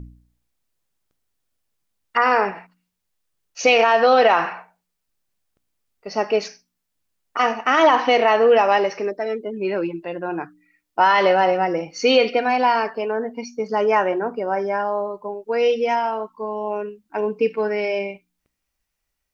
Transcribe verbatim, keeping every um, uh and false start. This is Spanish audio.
Ah, segadora. O sea, que es... Ah, ah, la cerradura, vale, es que no te había entendido bien, perdona. Vale, vale, vale. Sí, el tema de la que no necesites la llave, ¿no? Que vaya o con huella o con algún tipo de...